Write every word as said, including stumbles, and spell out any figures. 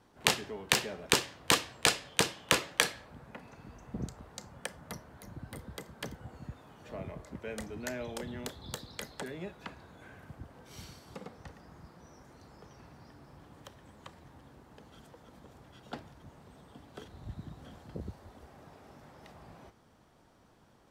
put it all together. Try not to bend the nail when you're doing it.